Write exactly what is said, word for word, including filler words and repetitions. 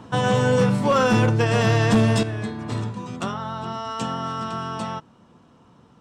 fuerte.